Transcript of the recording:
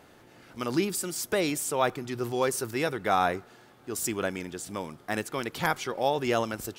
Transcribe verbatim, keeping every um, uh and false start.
I'm going to leave some space so I can do the voice of the other guy. You'll see what I mean in just a moment. And it's going to capture all the elements that